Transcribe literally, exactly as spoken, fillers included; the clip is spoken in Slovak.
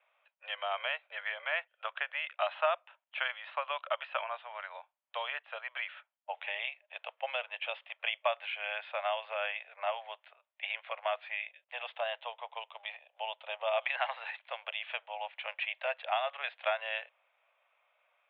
Nemáme, nevieme, dokedy, ASAP, čo je výsledok, aby sa o nás hovorilo. To je celý brief. OK, je to pomerne častý prípad, že sa naozaj na úvod tých informácií nedostane toľko, koľko by bolo treba, aby naozaj v tom briefe bolo v čom čítať. A na druhej strane